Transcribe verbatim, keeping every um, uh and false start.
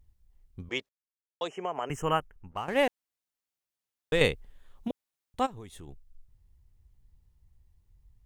বিত্তীয় সীমা মানি চলাত বাৰে মই হতাশ হৈছোঁ।